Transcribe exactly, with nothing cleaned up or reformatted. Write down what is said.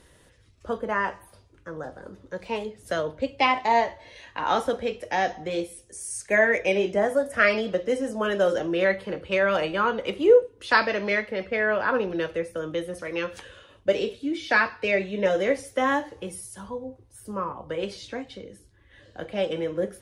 polka dots. I love them. Okay, so pick that up. I also picked up this skirt, and it does look tiny, but this is one of those American Apparel. And y'all, if you shop at American Apparel, I don't even know if they're still in business right now, but if you shop there, you know their stuff is so small, but it stretches. Okay, and it looks